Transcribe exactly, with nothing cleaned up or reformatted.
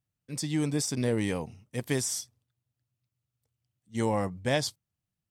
into you in this scenario. If it's your best